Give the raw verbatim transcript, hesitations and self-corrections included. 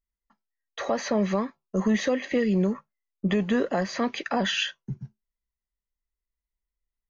trois cent vingt rue Solferino, de deux à cinq H.